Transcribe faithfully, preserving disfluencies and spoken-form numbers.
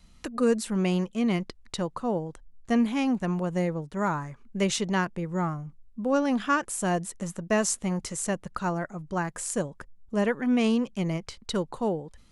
The goods remain in it till cold, then hang them where they will dry. They should not be wrung. Boiling hot suds is the best thing to set the color of black silk. Let it remain in it till cold.